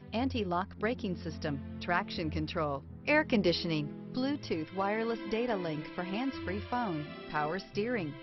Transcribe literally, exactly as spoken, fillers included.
anti-lock braking system, traction control, air conditioning, Bluetooth wireless data link for hands-free phone, power steering,